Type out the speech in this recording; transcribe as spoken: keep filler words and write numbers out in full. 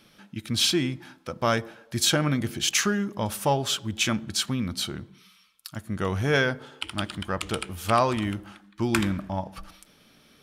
You can see that by determining if it's true or false, we jump between the two. I can go here and I can grab the value boolean op.